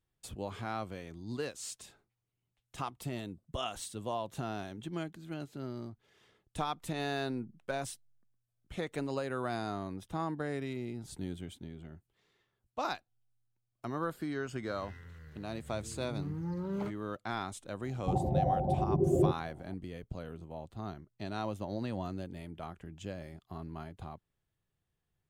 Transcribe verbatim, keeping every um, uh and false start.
will have a list. Top ten busts of all time. Jamarcus Russell. Top ten best pick in the later rounds. Tom Brady. Snoozer, snoozer. But I remember a few years ago in ninety-five seven, we were asked, every host, to name our top five N B A players of all time. And I was the only one that named Doctor J on my top